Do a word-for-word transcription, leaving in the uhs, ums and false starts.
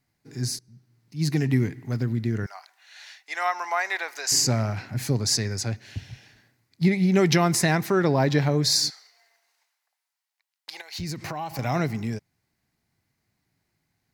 is he's going to do it, whether we do it or not. You know, I'm reminded of this. Uh, I feel to say this. I, you, you know John Sanford, Elijah House? You know, he's a prophet. I don't know if you knew that.